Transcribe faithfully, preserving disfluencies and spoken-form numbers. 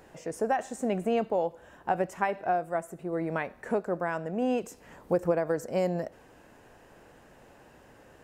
So that's just an example of a type of recipe where you might cook or brown the meat with whatever's in